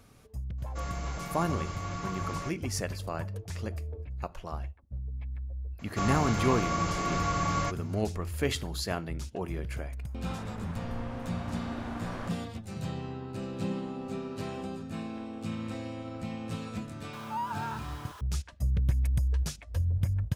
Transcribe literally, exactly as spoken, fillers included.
Finally, when you're completely satisfied, click Apply. You can now enjoy your new video with a more professional sounding audio track.